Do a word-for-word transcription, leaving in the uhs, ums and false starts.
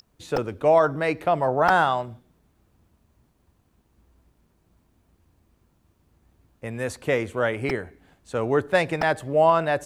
so the guard may come around. In this case right here. So we're thinking that's one, that's